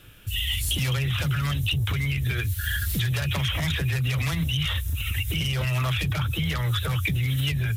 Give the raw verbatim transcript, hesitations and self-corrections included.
qu'il y aurait simplement une petite poignée de, de dates en France, c'est-à-dire moins de dix. Et on en fait partie. Il faut savoir que des milliers de,